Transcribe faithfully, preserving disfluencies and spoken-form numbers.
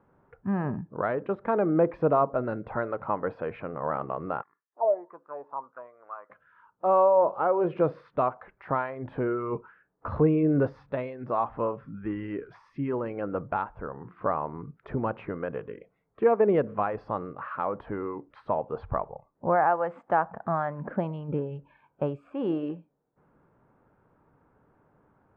Mm. Right? Just kind of mix it up and then turn the conversation around on them. Or you could say something like, oh, I was just stuck trying to clean the stains off of the ceiling in the bathroom from too much humidity. Do you have any advice on how to solve this problem? Where I was stuck on cleaning the A C